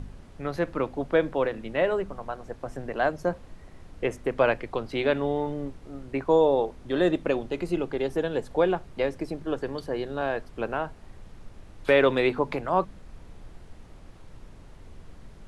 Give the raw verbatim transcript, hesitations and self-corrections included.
no se preocupen por el dinero, dijo, nomás no se pasen de lanza, este, para que consigan un, dijo, yo le pregunté que si lo quería hacer en la escuela, ya ves que siempre lo hacemos ahí en la explanada, pero me dijo que no,